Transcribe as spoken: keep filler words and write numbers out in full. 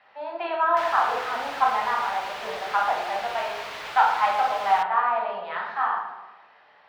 นี่ดีมากเลยค่ะคุณคะมีคำแนะนำอะไรอื่นๆไหมคะเผื่อดิฉันจะไปปรับใช้กับโรงแรมได้อะไรอย่างเงี้ยค่ะ